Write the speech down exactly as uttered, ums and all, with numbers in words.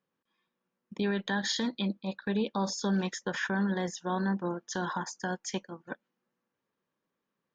The reduction in equity also makes the firm less vulnerable to a hostile takeover.